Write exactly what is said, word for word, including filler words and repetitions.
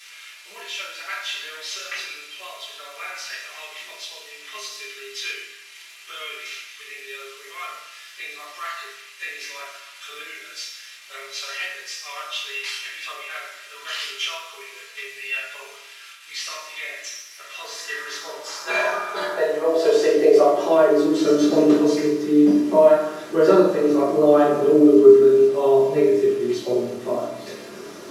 And what it shows actually there are certain plants within our landscape that are responding positively to birding within the local environment. Things like bracken, things like kalunas. Um, so heathers are actually, every time we have the regular charcoal in the, in the uh, bog, we start to get a positive response there. Then you also see things like pines also respond positively to fire, whereas other things like lime and alder woodland are negatively responding to fire.